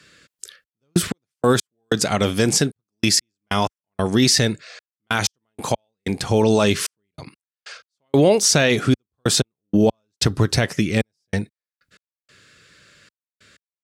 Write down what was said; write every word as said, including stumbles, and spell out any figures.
Those were the first words out of Vincent Puglisi's mouth on a recent mastermind call in Total Life Freedom. I won't say who the person was to protect the innocent.